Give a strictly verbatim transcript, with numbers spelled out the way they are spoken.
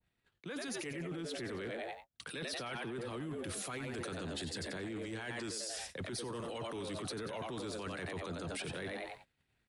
Let's just get into this straight away. Let's start with how you define the consumption sector. We had this episode on autos. You could say that autos is one type of consumption, right?